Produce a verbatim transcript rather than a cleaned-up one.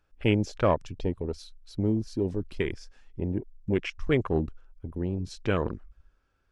Haynes stopped to take out a smooth silver case in which twinkled a green stone.